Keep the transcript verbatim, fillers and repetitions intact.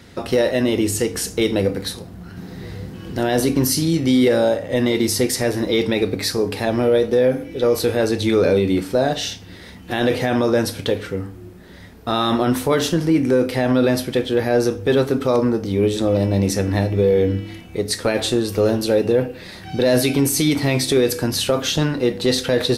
Nokia N eighty-six eight megapixel. Now as you can see, the uh, N eighty-six has an eight megapixel camera right there. It also has a dual L E D flash and a camera lens protector. Um, unfortunately, the camera lens protector has a bit of the problem that the original N ninety-seven had, where it scratches the lens right there. But as you can see, thanks to its construction, it just scratches